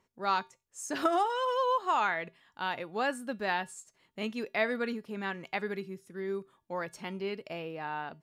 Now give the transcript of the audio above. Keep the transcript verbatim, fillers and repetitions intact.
rocked so hard. Uh, it was the best. Thank you everybody who came out and everybody who threw or attended a uh,